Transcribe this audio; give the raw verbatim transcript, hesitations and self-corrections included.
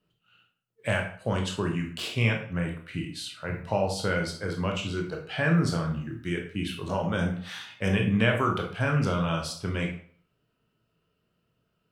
at points where you can't make peace, right? Paul says, as much as it depends on you, be at peace with all men. And it never depends on us to make